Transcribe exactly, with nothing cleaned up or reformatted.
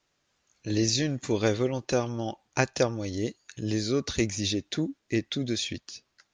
Les unes pourraient volontairement atermoyer, les autres exiger tout et tout de suite.